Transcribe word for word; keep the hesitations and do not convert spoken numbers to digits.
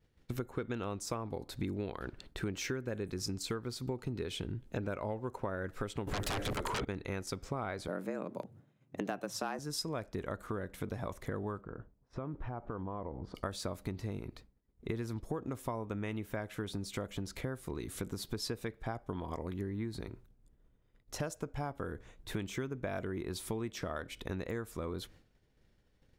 of equipment ensemble to be worn to ensure that it is in serviceable condition and that all required personal protective equipment and supplies are available, and that the sizes selected are correct for the healthcare worker. Some P A P R models are self-contained. It is important to follow the manufacturer's instructions carefully for the specific P A P R model you're using. Test the P A P R to ensure the battery is fully charged and the airflow is